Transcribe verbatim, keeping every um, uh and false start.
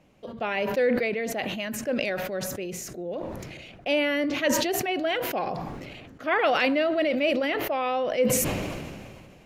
by third graders at Hanscom Air Force Space School and has just made landfall. Carl, I know when it made landfall, it's